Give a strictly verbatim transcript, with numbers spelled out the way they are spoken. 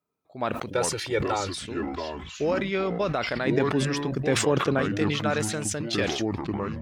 cum ar putea să fie dansul, ori, bă, dacă n-ai depus nu știu câte efort înainte, nici n-are sens să încerci.